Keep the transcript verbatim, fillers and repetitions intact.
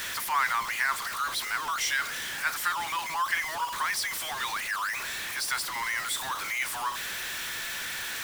Testifying on behalf of the group's membership at the Federal Milk Marketing Order Pricing Formula hearing. His testimony underscored the need for a